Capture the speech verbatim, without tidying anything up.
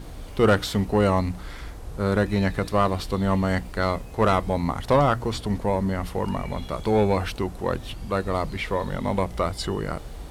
törekszünk olyan regényeket választani, amelyekkel korábban már találkoztunk valamilyen formában, tehát olvastuk, vagy legalábbis valamilyen adaptációját